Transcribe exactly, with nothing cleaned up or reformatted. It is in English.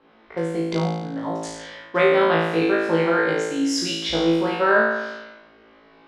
because they don't melt. Right now my favorite flavor is the sweet chili flavor.